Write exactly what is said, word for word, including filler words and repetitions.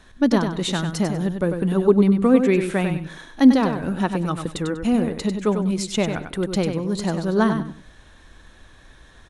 Madame de Chantelle had broken her wooden embroidery frame, and Darrow, having offered to repair it, had drawn his chair up to a table that held a lamp.